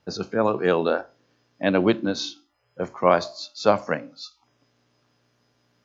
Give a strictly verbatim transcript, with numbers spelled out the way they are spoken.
as a fellow elder and a witness of Christ's sufferings.